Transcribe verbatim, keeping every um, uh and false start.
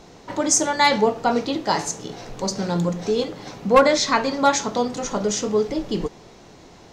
পরিচালনায় বোর্ড কমিটির কাজ কি? প্রশ্ন নম্বর তিন, বোর্ডের স্বাধীন বা স্বতন্ত্র সদস্য বলতে কি?